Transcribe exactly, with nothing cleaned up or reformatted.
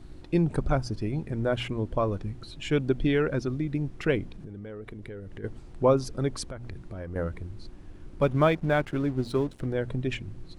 Incapacity in national politics should appear as a leading trait in American character was unexpected by Americans, but might naturally result from their conditions.